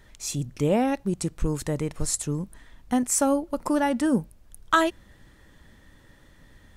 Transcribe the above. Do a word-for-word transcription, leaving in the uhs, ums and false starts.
She dared me to prove that it was true, and so what could I do? I